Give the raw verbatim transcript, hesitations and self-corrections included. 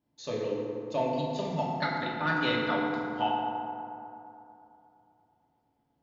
垂路撞見中學隔離班嘅舊同學。